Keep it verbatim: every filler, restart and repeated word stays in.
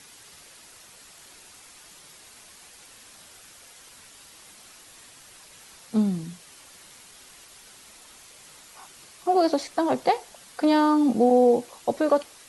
음. 한국에서 식당 갈 때 그냥 뭐 어플 같